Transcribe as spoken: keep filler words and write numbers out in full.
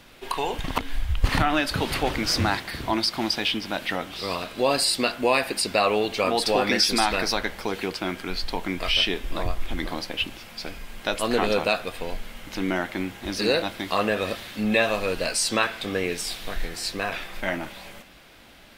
Called? Currently it's called Talking Smack, Honest Conversations About Drugs. Right. Why smack? Why if it's about all drugs, well, why mention smack? Smack is like a colloquial term for just talking okay. shit, like right. having conversations. So that's I've never heard that before. It's American, isn't is it? I think. I never, never heard that. Smack to me is fucking smack. Fair enough.